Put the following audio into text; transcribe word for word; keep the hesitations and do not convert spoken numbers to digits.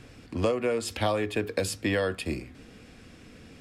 Low-dose palliative S B R T.